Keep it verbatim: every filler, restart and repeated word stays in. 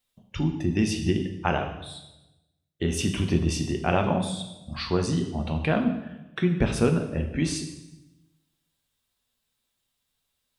tout est décidé à l'avance. Et si tout est décidé à l'avance, on choisit en tant qu'âme qu'une personne, elle puisse